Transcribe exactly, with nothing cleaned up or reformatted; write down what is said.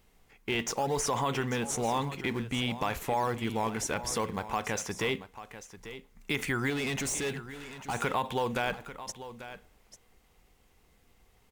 It's almost one hundred minutes long. It would be by far the longest episode of my podcast to date. If you're really interested, I could upload that